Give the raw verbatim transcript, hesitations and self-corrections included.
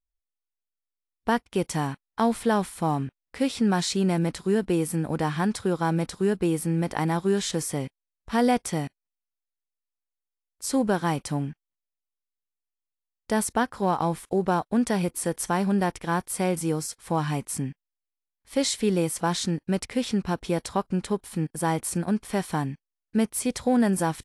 Backgitter, Auflaufform, Küchenmaschine mit Rührbesen oder Handrührer mit Rührbesen mit einer Rührschüssel, Palette. Zubereitung. Das Backrohr auf Ober-Unterhitze zweihundert Grad Celsius vorheizen. Fischfilets waschen, mit Küchenpapier trocken tupfen, salzen und pfeffern. Mit Zitronensaft